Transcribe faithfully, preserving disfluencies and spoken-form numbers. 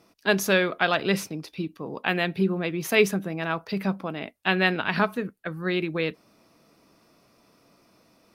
And so I like listening to people, and then people maybe say something and I'll pick up on it. And then I have the, a really weird